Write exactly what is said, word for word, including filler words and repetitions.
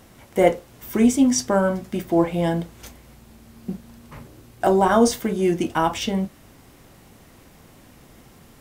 that freezing sperm beforehand allows for you the option